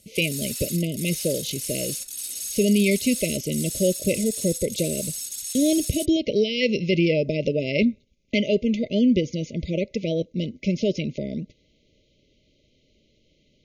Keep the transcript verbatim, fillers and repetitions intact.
family, but not my soul, she says. So in the year two thousand, Nicole quit her corporate job, on public live video, by the way, and opened her own business and product development consulting firm.